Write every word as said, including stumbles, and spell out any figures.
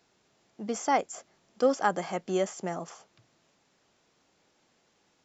besides those are the happiest smells